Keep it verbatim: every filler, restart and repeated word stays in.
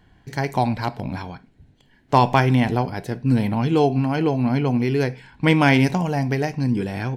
คล้ายกองทัพของเราอะต่อไปเนี่ยเราอาจจะเหนื่อยน้อยลงน้อยลงน้อยลงเรื่อยๆใหม่ๆเนี่ยต้องเอาแรงไปแลกเงินอยู่แล้ว